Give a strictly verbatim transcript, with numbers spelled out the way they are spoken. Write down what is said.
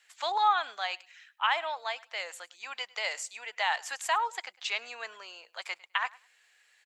full on, like, I don't like this, like, you did this, you did that. So it sounds like a genuinely, like, an act